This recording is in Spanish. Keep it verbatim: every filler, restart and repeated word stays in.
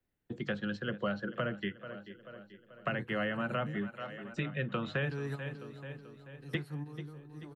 modificaciones se le puede hacer para que, para que vaya más rápido. Sí, entonces, Pero digamos, ese sí, es un modelo, digamos,